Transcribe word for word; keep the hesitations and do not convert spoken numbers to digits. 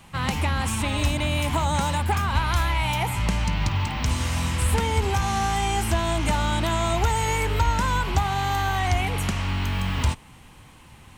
I can't see the Holocaust. Sweet lies are gone away my mind.